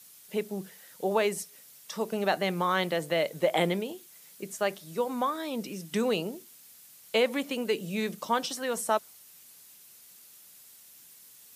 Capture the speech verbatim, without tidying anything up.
People always talking about their mind as their, the enemy. It's like your mind is doing everything that you've consciously or sub